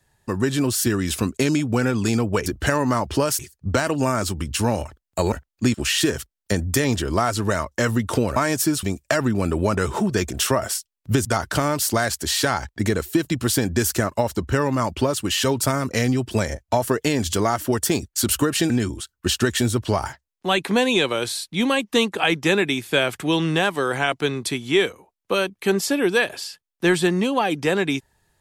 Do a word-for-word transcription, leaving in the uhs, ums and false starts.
Original series from Emmy winner Lena Waithe. At Paramount Plus, battle lines will be drawn, a leap will shift, and danger lies around every corner. Alliances leading everyone to wonder who they can trust. Visit dot com slash The Chi to get a fifty percent discount off the Paramount Plus with Showtime annual plan. Offer ends July fourteenth. Subscription news. Restrictions apply. Like many of us, you might think identity theft will never happen to you. But consider this. There's a new identity